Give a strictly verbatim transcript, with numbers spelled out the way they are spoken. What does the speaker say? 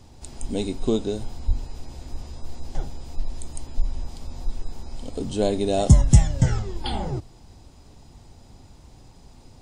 make it quicker. I'll drag it out.